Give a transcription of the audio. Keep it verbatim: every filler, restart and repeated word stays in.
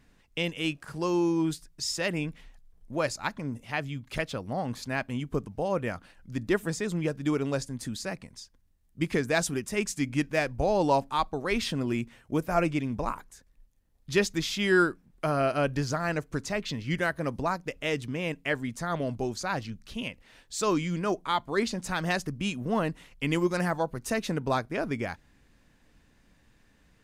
in a closed setting, Wes, I can have you catch a long snap and you put the ball down. The difference is when you have to do it in less than two seconds because that's what it takes to get that ball off operationally without it getting blocked. Just the sheer uh, uh, design of protections. You're not going to block the edge man every time on both sides. You can't. So you know operation time has to beat one, and then we're going to have our protection to block the other guy.